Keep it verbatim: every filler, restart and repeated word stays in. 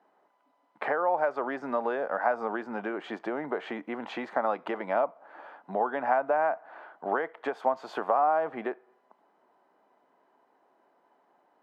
Carol has a reason to live, or has a reason to do what she's doing, but she even she's kind of like giving up. Morgan had that. Rick just wants to survive. He did.